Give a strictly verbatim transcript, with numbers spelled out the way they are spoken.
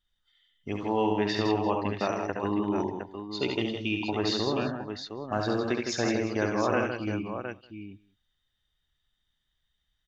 Eu vou ver se eu boto em prática tudo isso aí que a gente conversou, né? Mas eu vou ter que sair aqui agora, que